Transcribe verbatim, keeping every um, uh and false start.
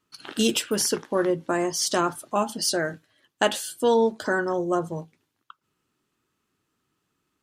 Each was supported by a staff officer at full colonel level.